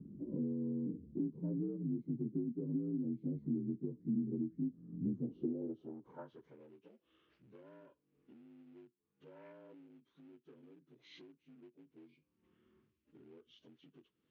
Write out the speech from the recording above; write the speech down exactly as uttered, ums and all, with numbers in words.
un, au travers de son côté éternel, dans le sens où les auteurs qui livrent les films vont forcément laisser une trace à travers le temps, bah, il n'est pas non plus éternel pour ceux qui le composent. Et ouais, c'est un petit peu tout.